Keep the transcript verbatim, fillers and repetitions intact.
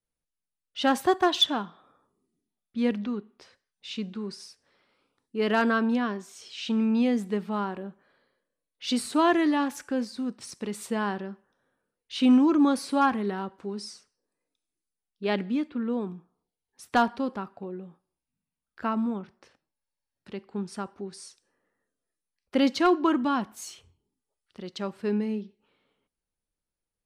Și a stat așa, pierdut și dus. Era în amiazi și în miez de vară și soarele a scăzut spre seară și în urmă soarele a apus, iar bietul om sta tot acolo, ca mort, precum s-a pus. Treceau bărbați, treceau femei,